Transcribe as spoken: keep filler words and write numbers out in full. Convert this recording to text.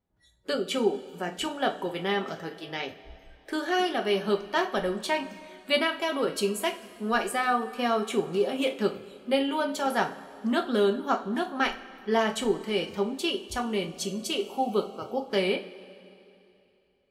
tự chủ và trung lập của Việt Nam ở thời kỳ này. Thứ hai là về hợp tác và đấu tranh. Việt Nam theo đuổi chính sách ngoại giao theo chủ nghĩa hiện thực nên luôn cho rằng nước lớn hoặc nước mạnh là chủ thể thống trị trong nền chính trị khu vực và quốc tế.